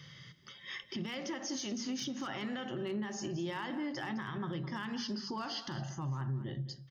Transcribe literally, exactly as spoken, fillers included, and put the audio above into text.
Die Welt hat sich inzwischen verändert und in das Idealbild einer amerikanischen Vorstadt verwandelt.